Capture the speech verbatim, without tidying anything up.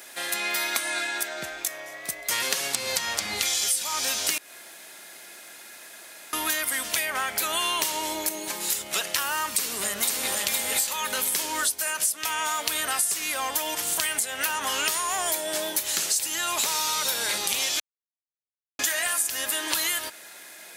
It's hard to think everywhere I go, but I'm doing it. It's hard to force that smile when I see our old friends and I'm alone. Still harder getting dressed, living with